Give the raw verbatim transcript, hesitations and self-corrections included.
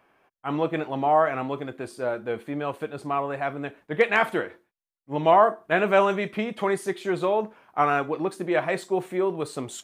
I'm looking at Lamar and I'm looking at this uh, the female fitness model they have in there. They're getting after it. Lamar, N F L M V P, twenty-six years old, on a, what looks to be a high school field with some